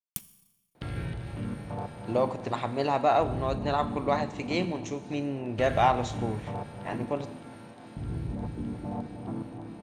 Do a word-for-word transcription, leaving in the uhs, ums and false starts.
اللي هو كنت محملها بقى وبنقعد نلعب كل واحد في جيم ونشوف مين جاب اعلى سكور يعني كل